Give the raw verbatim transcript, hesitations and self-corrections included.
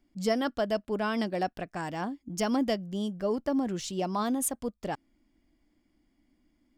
ಜನಪದ ಪುರಾಣಗಳ ಪ್ರಕಾರ ಜಮದಗ್ನಿ ಗೌತಮ ಋಷಿಯ ಮಾನಸ ಪುತ್ರ.